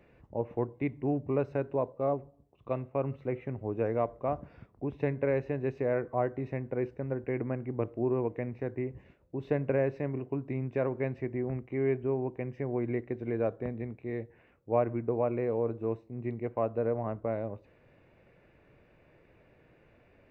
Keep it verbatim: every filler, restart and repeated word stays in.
और forty two plus है तो आपका कंफर्म सिलेक्शन हो जाएगा आपका। कुछ सेंटर ऐसे हैं जैसे आर टी सेंटर, इसके अंदर ट्रेडमैन की भरपूर वैकेंसियाँ थी। कुछ सेंटर ऐसे हैं बिल्कुल तीन चार वैकेंसी थी, उनके जो वैकेंसी वही लेके चले जाते हैं जिनके वार विडो वाले और जो जिनके फादर है वहाँ पर